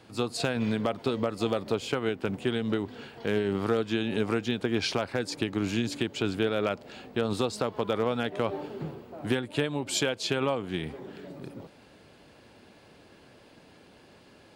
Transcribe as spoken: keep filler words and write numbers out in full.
Bardzo cenny, bardzo, bardzo wartościowy. Ten kilim był w rodzinie, w rodzinie takiej szlacheckiej, gruzińskiej przez wiele lat i on został podarowany jako wielkiemu przyjacielowi.